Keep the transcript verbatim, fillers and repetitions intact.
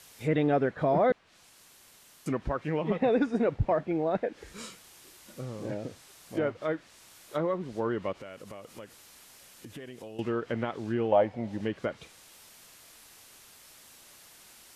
hitting other cars. It's in a parking lot? Yeah, this is in a parking lot. Oh. Yeah, yeah I, I always worry about that, about, like, getting older and not realizing you make that